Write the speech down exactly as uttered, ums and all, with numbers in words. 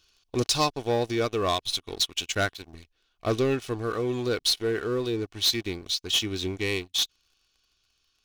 On the top of all the other obstacles which attracted me, I learned from her own lips very early in the proceedings that she was engaged.